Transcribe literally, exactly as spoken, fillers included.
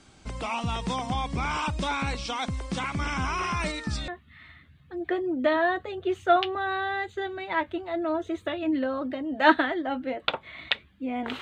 Kala vou roubar tua joia, te amarrar e te... Ang ganda. Thank you so much. May aking ano, sister-in-law. Ganda. Love it. Yan.